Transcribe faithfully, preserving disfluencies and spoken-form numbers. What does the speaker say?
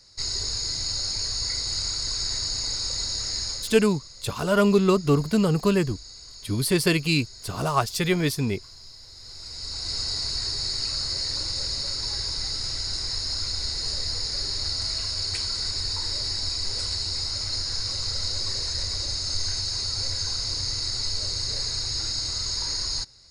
Poster చాలా రంగుల్లో దొరుకుతుందనుకోలేదు. చూసేసరికి చాలా ఆశ్చర్యం వేసింది.